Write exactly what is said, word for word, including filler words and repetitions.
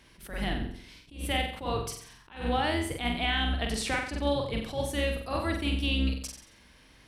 for him. He said, quote, "I was and am a distractible, impulsive, overthinking,